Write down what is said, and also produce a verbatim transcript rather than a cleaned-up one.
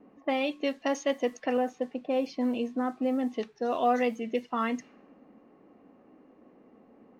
Say the faceted classification is not limited to already defined